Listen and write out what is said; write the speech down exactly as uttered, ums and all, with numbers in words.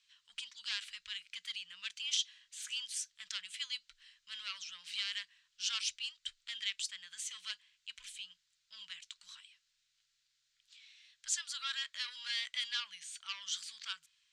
O quinto lugar foi para Catarina Martins, seguindo-se António Filipe, Manuel João Vieira, Jorge Pinto, André Pestana da Silva e, por fim, Humberto Correia. Passamos agora a uma análise aos resultados.